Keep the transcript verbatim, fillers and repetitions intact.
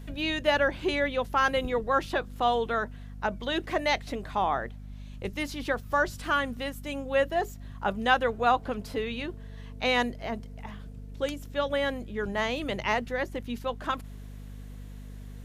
of you that are here, you'll find in your worship folder a blue connection card. If this is your first time visiting with us, another welcome to you. And, and please fill in your name and address if you feel comfortable.